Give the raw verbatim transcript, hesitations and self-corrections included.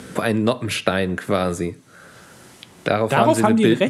Ein Noppenstein quasi. Darauf, Darauf haben sie, haben die Bild-